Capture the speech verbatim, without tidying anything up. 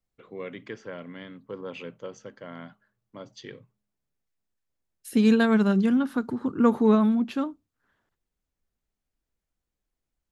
jugar y que se armen pues las retas acá más chido. Sí, la verdad, yo en la facu ju- lo jugaba mucho